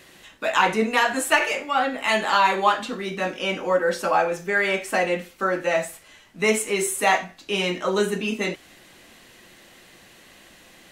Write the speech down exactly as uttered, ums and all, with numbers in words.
But I didn't have the second one, and I want to read them in order, so I was very excited for this. This is set in Elizabethan.